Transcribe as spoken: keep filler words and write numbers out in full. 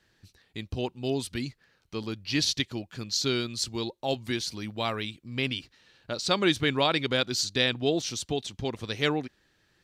In Port Moresby, the logistical concerns will obviously worry many. Uh, somebody who's been writing about this is Dan Walsh, a sports reporter for the Herald.